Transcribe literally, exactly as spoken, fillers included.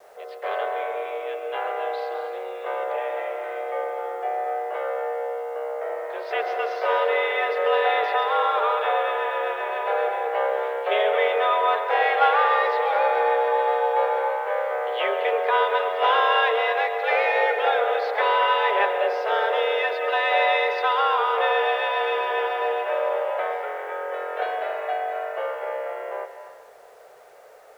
It's gonna be another sunny day, 'cause it's the sunniest place on earth. Here we know what daylight's worth. You can come and fly in a clear blue sky at the sunniest place on earth.